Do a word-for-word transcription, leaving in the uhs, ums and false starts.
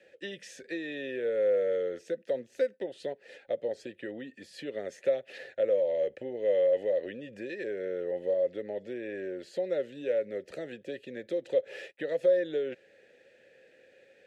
X et euh, soixante-dix-sept pour cent à penser que oui sur Insta. Alors, pour euh, avoir une idée, euh, on va demander son avis à notre invité qui n'est autre que Raphaël